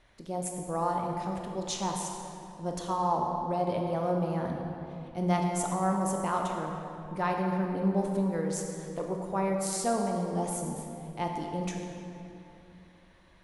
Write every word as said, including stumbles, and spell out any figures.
against the broad and comfortable chest of a tall, red and yellow man, and that his arm was about her, guiding her nimble fingers that required so many lessons at the entry.